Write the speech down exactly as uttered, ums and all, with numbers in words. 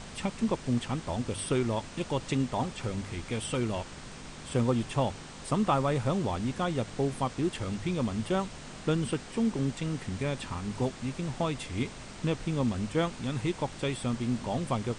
測中國共產黨嘅衰落，一個政黨長期嘅衰落。上個月初，沈大偉響《華爾街日報》發表長篇嘅文章，論述中共政權嘅殘局已經開始。呢一篇嘅文章引起國際上邊廣泛嘅